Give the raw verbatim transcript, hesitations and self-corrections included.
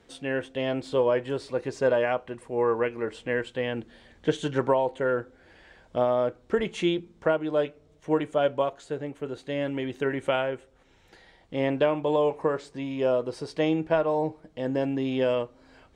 snare stand, so I just, like I said, I opted for a regular snare stand, just a Gibraltar. Uh, pretty cheap, probably like forty-five bucks I think for the stand, maybe thirty-five. And down below, of course, the uh, the sustain pedal, and then the uh,